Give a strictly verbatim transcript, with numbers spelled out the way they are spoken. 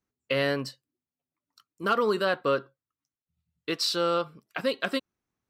And not only that, but it's uh, I think I think